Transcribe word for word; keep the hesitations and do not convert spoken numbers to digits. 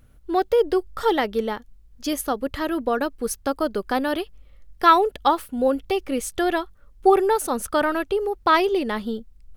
ମୋତେ ଦୁଃଖ ଲାଗିଲା ଯେ ସବୁଠାରୁ ବଡ଼ ପୁସ୍ତକ ଦୋକାନରେ "କାଉଣ୍ଟ୍ ଅଫ୍ ମୋଣ୍ଟେ କ୍ରିଷ୍ଟୋ"ର ପୂର୍ଣ୍ଣ ସଂସ୍କରଣଟି ମୁଁ ପାଇଲି ନାହିଁ।